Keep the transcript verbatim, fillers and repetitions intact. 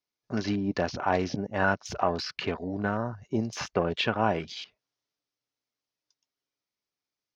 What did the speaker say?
sie das Eisenerz aus Kiruna ins Deutsche Reich.